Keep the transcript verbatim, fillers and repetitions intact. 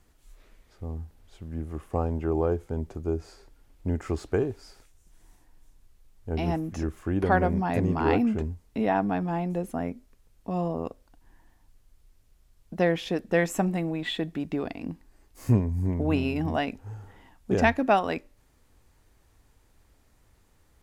So, so you've refined your life into this neutral space. You know, and your, your freedom part of my mind, direction. yeah, my mind is like, well, there should there's something we should be doing. we like we yeah. talk about like